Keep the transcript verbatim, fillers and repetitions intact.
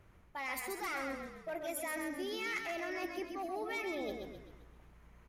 para Sudán, porque Zambia era un equipo juvenil.